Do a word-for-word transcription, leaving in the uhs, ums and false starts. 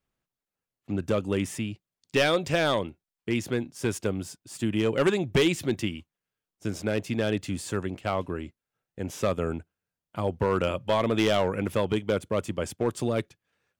from the Doug Lacey Downtown Basement Systems Studio. Everything basement-y since nineteen ninety-two, serving Calgary and Southern Alberta. Bottom of the hour, N F L Big Bets brought to you by Sports Select.